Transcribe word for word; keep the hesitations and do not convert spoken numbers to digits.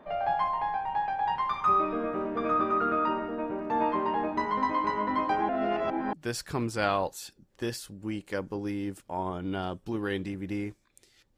This comes out this week, I believe, on uh, Blu-ray and D V D.